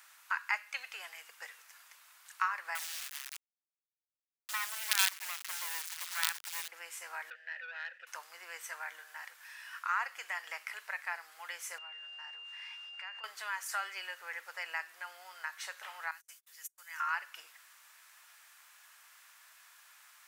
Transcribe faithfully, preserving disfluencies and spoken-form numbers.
Activity అనేది పెరుగుతుంది. Are one మామూలుగా ఆర్కి లెక్కల్లో వేసేటప్పుడు ఆర్కి రెండు వేసేవాళ్ళు ఉన్నారు, ఆర్కి తొమ్మిది వేసేవాళ్ళు ఉన్నారు, ఆర్కి దాని లెక్కల ప్రకారం మూడు వేసేవాళ్ళు ఉన్నారు. ఇంకా కొంచెం ఆస్ట్రాలజీలోకి వెళ్ళిపోతే లగ్నము నక్షత్రం రాశి చూసేసుకునే ఆర్కి